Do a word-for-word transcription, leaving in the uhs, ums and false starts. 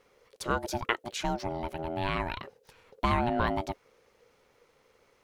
targeted at the children living in the area, bearing in mind that